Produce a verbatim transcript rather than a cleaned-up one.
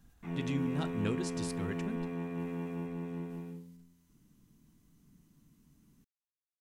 Did you not notice discouragement?